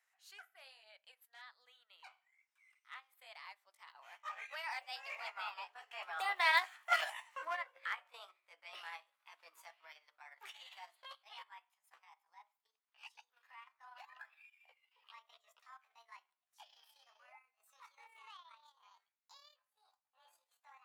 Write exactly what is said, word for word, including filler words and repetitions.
She said it's not leaning. I said Eiffel Tower. Where are they doing that? Okay, Mom. They're not. What? I think that they might have been separated at birth because they have like some kind of telepathy, cheating crap going on. Like they just talk and they like she can see the word as soon as she looks at it. Like,